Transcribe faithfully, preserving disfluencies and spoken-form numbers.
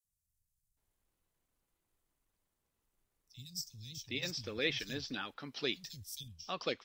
The installation is now complete. I'll click